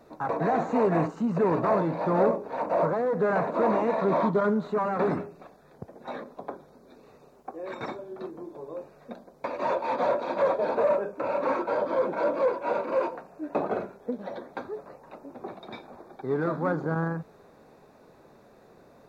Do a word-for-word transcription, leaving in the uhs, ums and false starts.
à placer le ciseau dans l'étau près de la fenêtre qui donne sur la rue. Et le voisin